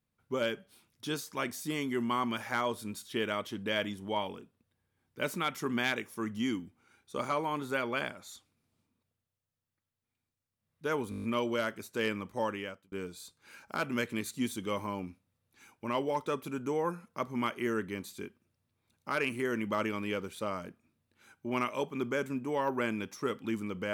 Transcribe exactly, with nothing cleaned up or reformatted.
But just like seeing your mama housing shit out your daddy's wallet, that's not traumatic for you. So how long does that last? There was no way I could stay in the party after this. I had to make an excuse to go home. When I walked up to the door, I put my ear against it. I didn't hear anybody on the other side. But when I opened the bedroom door, I ran the trip, leaving the bathroom.